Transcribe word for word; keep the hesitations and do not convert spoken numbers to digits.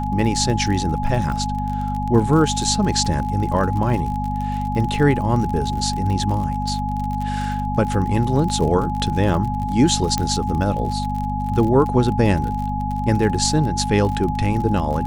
many centuries in the past, were versed to some extent in the art of mining and carried on the business in these mines. But from indolence or, to them, uselessness of the metals, the work was abandoned, and their descendants failed to obtain the knowledge